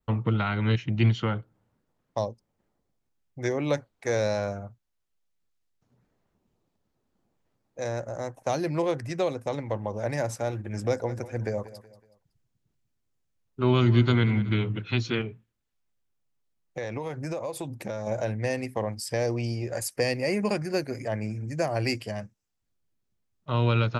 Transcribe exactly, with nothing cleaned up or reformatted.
طب كل حاجة ماشي، اديني سؤال. حاضر. بيقول لك آه، آه، آه، تتعلم لغة جديدة ولا تتعلم برمجة؟ يعني أسهل بالنسبة لك أو أنت تحب إيه أكتر؟ لغة جديدة من ب- من حيث إيه؟ آه، لغة جديدة أقصد كألماني، فرنساوي، أسباني، أي لغة جديدة ج- يعني جديدة عليك يعني. اه ولا